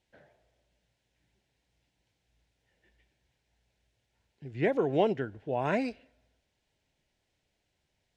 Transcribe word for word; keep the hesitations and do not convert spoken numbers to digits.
Have you ever wondered why?